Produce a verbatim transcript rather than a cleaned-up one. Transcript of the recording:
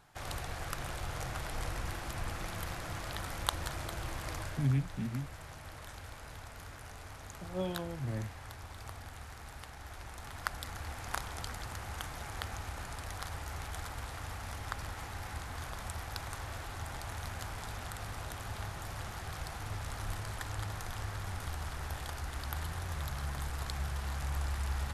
Mhm, mhm. Oh man.